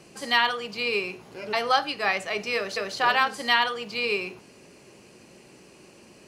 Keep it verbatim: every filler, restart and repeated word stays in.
To Natalie G. I love you guys. I do. So shout out to Natalie G.